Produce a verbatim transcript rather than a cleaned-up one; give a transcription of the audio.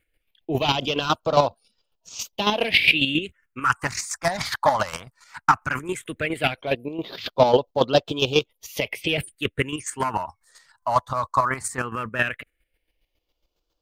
uváděná pro starší mateřské školy a první stupeň základních škol podle knihy Sex je vtipný slovo od Cory Silverberg.